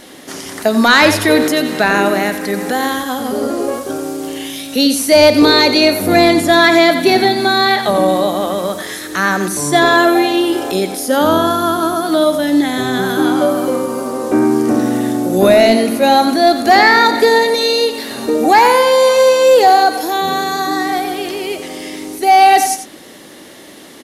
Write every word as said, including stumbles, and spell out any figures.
The maestro took bow after bow. He said, my dear friends, I have given my all. I'm sorry, it's all over now. When from the balcony, way up high, there's